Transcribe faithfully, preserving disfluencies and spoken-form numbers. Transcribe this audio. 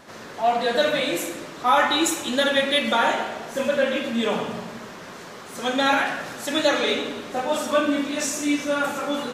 or the other way is heart is innervated by sympathetic neuron. समझ में आ रहा है? Similarly, suppose one nucleus is uh, suppose